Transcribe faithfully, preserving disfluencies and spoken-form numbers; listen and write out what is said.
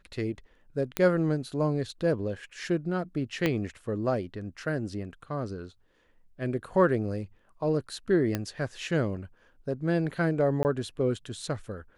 dictate that governments long established should not be changed for light and transient causes, and accordingly all experience hath shown that mankind are more disposed to suffer